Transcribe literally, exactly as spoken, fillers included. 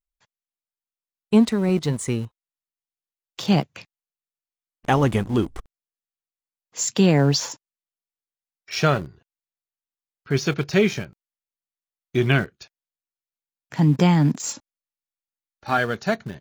Interagency. Kick. Elegant loop. Scarce. Shun. Precipitation. Inert. Condense. Pyrotechnic.